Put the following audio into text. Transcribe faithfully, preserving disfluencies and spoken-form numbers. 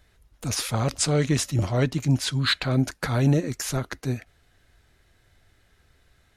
Das Fahrzeug ist im heutigen Zustand keine exakte